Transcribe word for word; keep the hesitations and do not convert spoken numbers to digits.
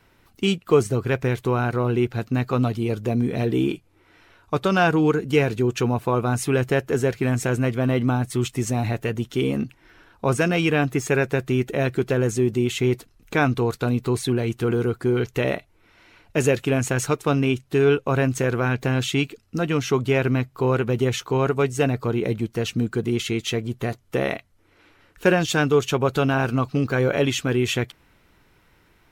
Így gazdag repertoárral léphetnek a nagy érdemű elé. A tanár úr Gyergyócsomafalván született ezerkilencszáznegyvenegy. március tizenhetedikén. A zene iránti szeretetét, elköteleződését kántortanító szüleitől örökölte. ezerkilencszázhatvannégytől a rendszerváltásig nagyon sok gyermekkar, vegyeskar vagy zenekari együttes működését segítette. Ferenc Sándor Csaba tanárnak munkája elismerések